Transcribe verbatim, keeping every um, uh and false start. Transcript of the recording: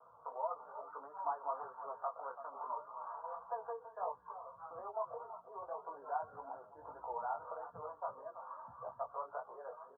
Gentilmente, mais uma vez, a gente vai estar conversando conosco. Perfeito, Celso. Veio uma comitiva de autoridades do município de Colorado para esse lançamento dessa plantadeira aqui.